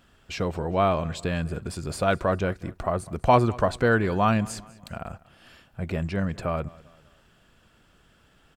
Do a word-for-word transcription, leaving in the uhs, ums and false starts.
show for a while understands that this is a side project, the, pos- the Positive Prosperity Alliance. Uh, again, Jeremy Todd,